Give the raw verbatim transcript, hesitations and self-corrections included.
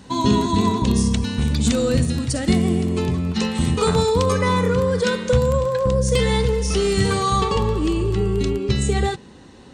Yo escucharé como un arrullo tu silencio.